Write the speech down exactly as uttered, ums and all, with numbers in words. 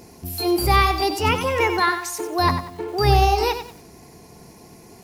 Inside the Jack in the Box, what will it